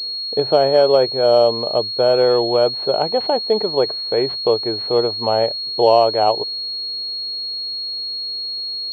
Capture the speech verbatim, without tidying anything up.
If I had like um, a better website, I guess I think of like Facebook as sort of my blog outlet.